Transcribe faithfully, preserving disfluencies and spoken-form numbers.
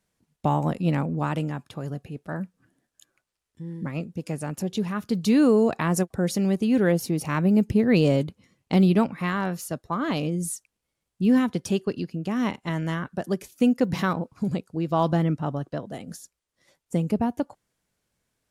ball, you know, wadding up toilet paper, mm. right? Because that's what you have to do as a person with a uterus who's having a period and you don't have supplies. You have to take what you can get and that, but like, think about, like, we've all been in public buildings. Think about the